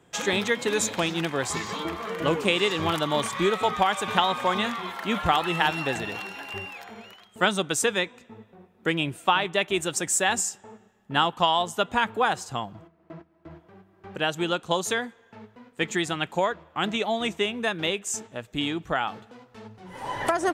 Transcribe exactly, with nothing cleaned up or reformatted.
Stranger to this quaint university. Located in one of the most beautiful parts of California you probably haven't visited. Fresno Pacific, bringing five decades of success, now calls the Pac West home. But as we look closer, victories on the court aren't the only thing that makes F P U proud. Fresno